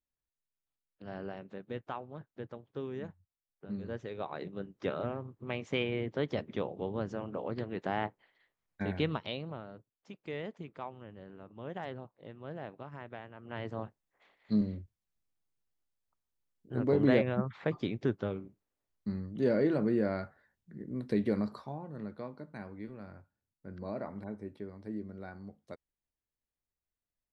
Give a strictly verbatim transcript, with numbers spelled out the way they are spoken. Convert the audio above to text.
là làm về bê tông á, bê tông tươi Ừ. á, là người ta Ừ. sẽ gọi mình chở mang xe tới trạm trộn của mình xong đổ cho người ta. Thì cái À. mảng mà thiết kế thi công này, này là mới đây thôi, em mới làm có hai ba năm nay thôi, Ừ. là Bởi cũng bây giờ đang ờ, phát triển từ từ. ừ. Bây giờ ý là bây giờ thị trường nó khó nên là có cách nào kiểu là mình mở rộng theo thị trường, thay vì mình làm một